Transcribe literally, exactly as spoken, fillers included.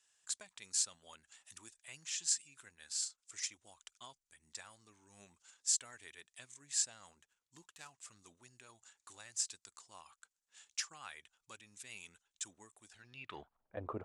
expecting someone, and with anxious eagerness, for she walked up and down the room, started at every sound, looked out from the window, glanced at the clock, tried, but in vain, to work with her needle, and could